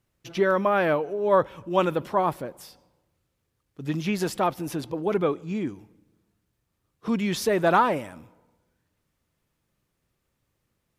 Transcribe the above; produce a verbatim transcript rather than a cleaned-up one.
Jeremiah or one of the prophets. But then Jesus stops and says, but what about you? Who do you say that I am?